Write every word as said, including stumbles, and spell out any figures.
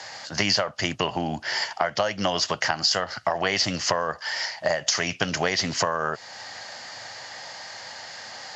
These are people who are diagnosed with cancer, are waiting for uh, treatment, waiting for